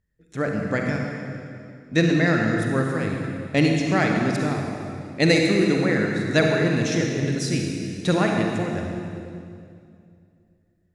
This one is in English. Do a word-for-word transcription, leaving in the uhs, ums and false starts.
threatened to break up. Then the mariners were afraid, and each cried to his God. And they threw the wares that were in the ship into the sea, to lighten it for them.